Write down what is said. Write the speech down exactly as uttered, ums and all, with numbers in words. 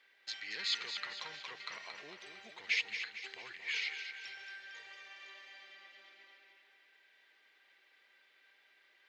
sbs.com.au ukośnik Polish.